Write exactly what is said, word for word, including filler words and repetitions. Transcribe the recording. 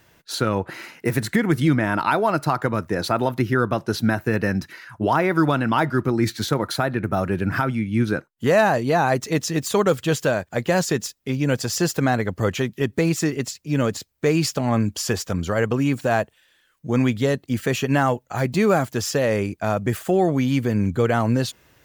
So if it's good with you, man, I want to talk about this. I'd love to hear about this method and why everyone in my group, at least, is so excited about it and how you use it. Yeah, yeah. It's it's it's sort of just a, I guess it's, you know, it's a systematic approach. It, it base it's, you know, it's based on systems, right? I believe that when we get efficient, now I do have to say, uh, before we even go down this